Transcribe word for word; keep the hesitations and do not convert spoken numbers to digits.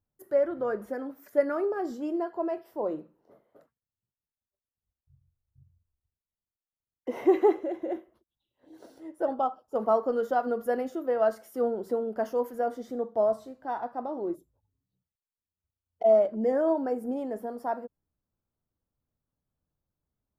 Desespero doido, você não, você não imagina como é que foi. São Paulo, São Paulo, quando chove, não precisa nem chover. Eu acho que se um, se um cachorro fizer o xixi no poste, ca- acaba a luz. É, não, mas menina, você não sabe.